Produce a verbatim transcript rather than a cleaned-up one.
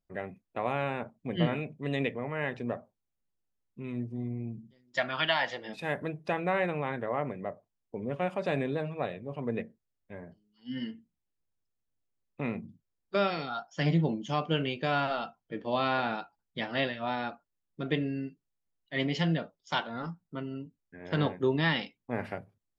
เหมือนกันแต่ว่าเหมือนตอนนั้นอืมมันยังเด็กมากๆจนแบบอืมจำไม่ค่อยได้ใช่ไหมครับใช่มันจำได้ลางๆแต่ว่าเหมือนแบบผมไม่ค่อยเข้าใจเนื้อเรื่องเท่าไหร่ด้วยความเป็นเด็กอ่าอืม อืมก็สาเหตุที่ผมชอบเรื่องนี้ก็เป็นเพราะว่าอย่างแรกเลยว่ามันเป็นแอนิเมชันแบบสัตว์อะเนาะมันอ่สนุกดูาง่ายอ่าครับ